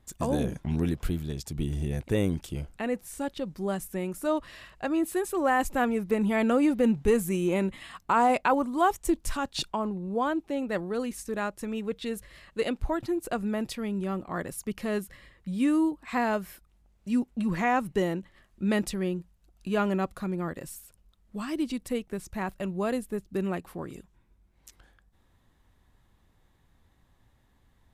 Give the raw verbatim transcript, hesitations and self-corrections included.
Oh. I'm really privileged to be here. Thank you. And it's such a blessing. So, I mean, since the last time you've been here, I know you've been busy, and I, I would love to touch on one thing that really stood out to me, which is the importance of mentoring young artists, because you have you you have been mentoring young and upcoming artists. Why did you take this path, and what has this been like for you?